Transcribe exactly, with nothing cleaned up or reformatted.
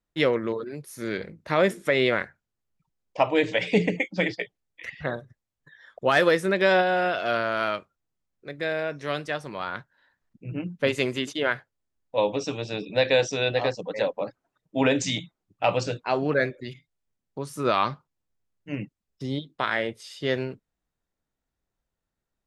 有轮子，它会飞嘛？它不会飞，不会飞。我还以为是那个呃那个 drone 叫什么啊？嗯哼，飞行机器吗？哦，不是不是，那个是那个什么叫 OK 什无人机啊？不是，啊，无人机不是啊、嗯，几百千